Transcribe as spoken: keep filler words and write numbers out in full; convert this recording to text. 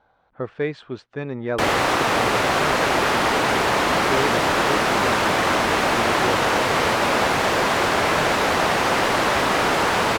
Her face was thin and yellow.